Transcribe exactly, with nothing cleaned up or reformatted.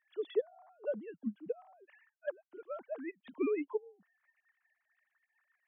social, la vida cultural, a la trabaja del psicológico.